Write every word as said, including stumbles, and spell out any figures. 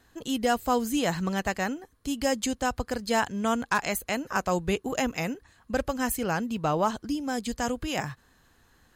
Ida Fauziah mengatakan tiga juta pekerja non-A S N atau B U M N berpenghasilan di bawah lima juta rupiah.